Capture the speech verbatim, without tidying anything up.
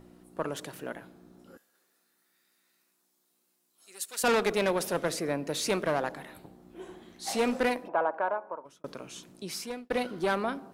por los que aflora. Y después algo que tiene vuestro presidente, siempre da la cara. Siempre da la cara por vosotros y siempre llama